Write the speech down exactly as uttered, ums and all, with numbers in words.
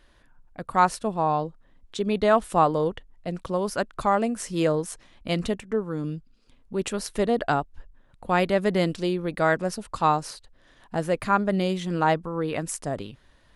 Across the hall, Jimmie Dale followed and close at Carling's heels entered the room, which was fitted up, quite evidently regardless of cost, as a combination library and study.